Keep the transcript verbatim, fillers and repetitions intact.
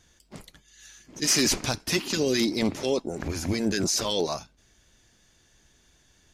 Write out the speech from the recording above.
This is particularly important with wind and solar.